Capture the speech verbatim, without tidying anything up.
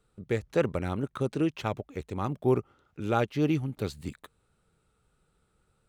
بہتر بناونہٕ خٲطرٕ چھاپُک اہتمام کوٚر لاچٲری ہُنٛد تصدیق۔